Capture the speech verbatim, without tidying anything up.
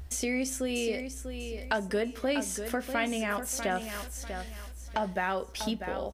seriously, seriously a good place a good for place finding out for stuff, finding out stuff about people. About